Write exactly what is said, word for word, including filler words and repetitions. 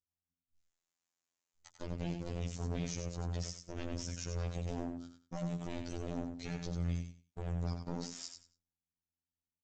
Convey the information from this when sexuality you, when you create a new category, when blog posts.